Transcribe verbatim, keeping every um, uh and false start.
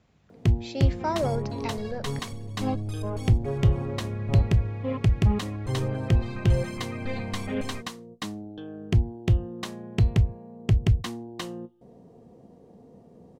She followed and looked.